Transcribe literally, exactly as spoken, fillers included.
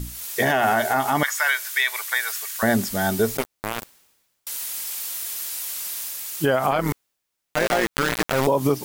Yeah, I, I'm excited to be able to play this with friends, man. This. Is... Yeah, I'm. I, I agree. I love this.